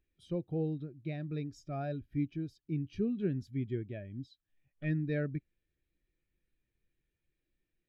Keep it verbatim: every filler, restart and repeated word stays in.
so-called gambling style features in children's video games, and they're be